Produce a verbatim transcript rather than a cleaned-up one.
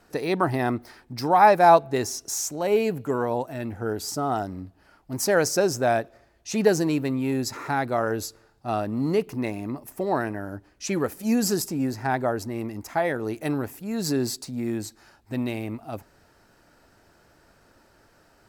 to Abraham, drive out this slave girl and her son. When Sarah says that, she doesn't even use Hagar's uh, nickname, foreigner. She refuses to use Hagar's name entirely and refuses to use the name of